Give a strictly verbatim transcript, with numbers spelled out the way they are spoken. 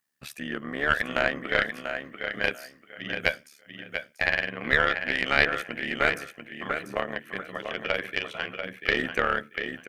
als die je meer in lijn brengt met wie je bent. Wie je bent. En hoe meer wie je lijn is met wie je bent, wat je belangrijk vindt en wat je drijfveren zijn, beter, beter